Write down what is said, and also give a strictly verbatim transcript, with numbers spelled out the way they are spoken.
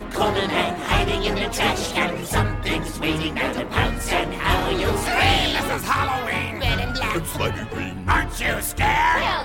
Cornerman hiding in the trash can. Something's waiting there to pounce, and how you'll scream. This is Halloween. Red and black. And slimy green. Aren't you scared? Well,